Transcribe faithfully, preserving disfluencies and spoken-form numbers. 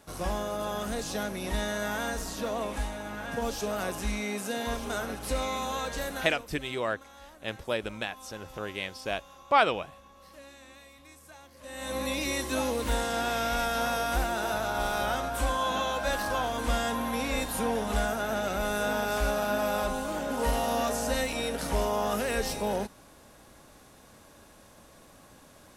Head up to New York and play the Mets in a three-game set. By the way,